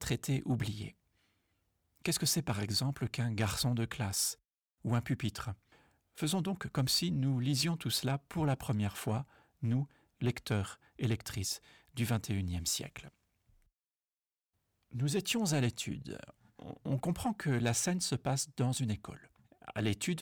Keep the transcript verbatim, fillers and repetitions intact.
traité oublié. Qu'est-ce que c'est par exemple qu'un garçon de classe ou un pupitre? Faisons donc comme si nous lisions tout cela pour la première fois, nous, lecteurs et lectrices du vingt et unième siècle. Nous étions à l'étude. On comprend que la scène se passe dans une école. À l'étude,